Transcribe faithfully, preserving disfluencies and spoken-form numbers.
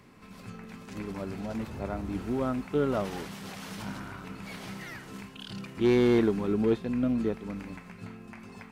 Ini lumba-lumba nih sekarang dibuang ke laut. Nah. Ye, lumba-lumba seneng dia teman-teman.